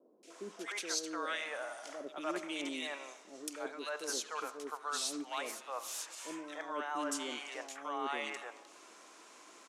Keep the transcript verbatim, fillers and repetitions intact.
preacher story uh, about a comedian uh, who led this sort of perverse life of immorality and pride and